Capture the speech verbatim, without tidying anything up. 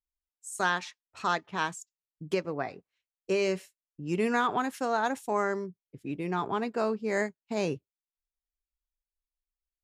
slash podcast giveaway. If you do not want to fill out a form, if you do not want to go here, hey,